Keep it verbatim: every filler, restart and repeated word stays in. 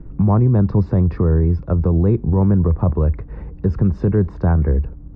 Monumental sanctuaries of the late Roman Republic is considered standard.